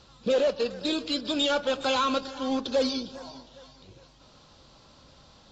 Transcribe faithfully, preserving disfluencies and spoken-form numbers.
मेरे ते दिल की दुनिया पे कयामत टूट गई।